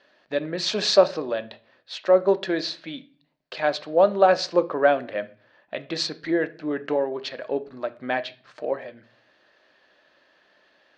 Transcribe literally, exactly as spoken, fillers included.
Then Mister Sutherland struggled to his feet, cast one last look around him, and disappeared through a door which had opened like magic before him.